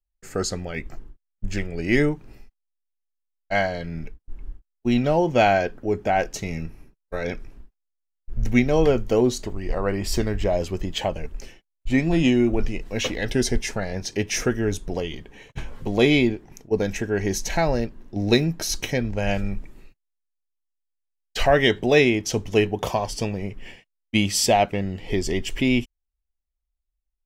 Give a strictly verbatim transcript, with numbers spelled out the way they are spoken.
for some like Jing Liu, and we know that with that team, right? We know that those three already synergize with each other. Jing Liu, when, the, when she enters her trance, it triggers Blade. Blade will then trigger his talent. Lynx can then target Blade, so Blade will constantly be sapping his H P.